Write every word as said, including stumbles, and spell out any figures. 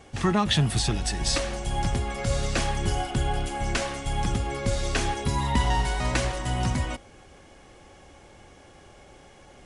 Production facilities.